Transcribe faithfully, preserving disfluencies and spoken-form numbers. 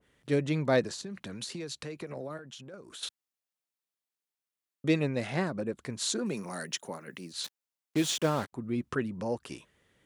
Judging by the symptoms, he has taken a large dose. Been in the habit of consuming large quantities. His stock would be pretty bulky.